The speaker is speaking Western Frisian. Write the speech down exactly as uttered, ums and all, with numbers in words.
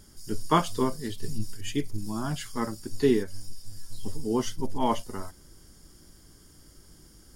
De pastor is der yn prinsipe moarns foar in petear of oars op ôfspraak.